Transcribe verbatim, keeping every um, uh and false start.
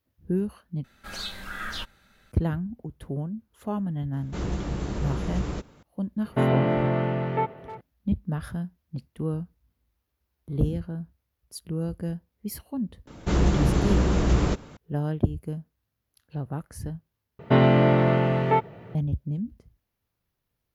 Hör nicht. Klang und Ton formen einander. Mache und nach vorne. Nicht mache, nicht tue. Lehre, schauen, wie's rund. Wie's geht. La liegen, la wachsen. Wer nicht nimmt,